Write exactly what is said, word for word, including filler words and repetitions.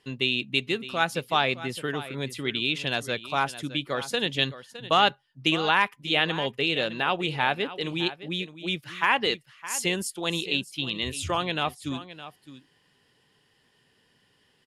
they they did classify this radio frequency radiation as a class two B carcinogen, but they lack the animal data. Now we have it, and we we we've had it since twenty eighteen, and it's strong enough to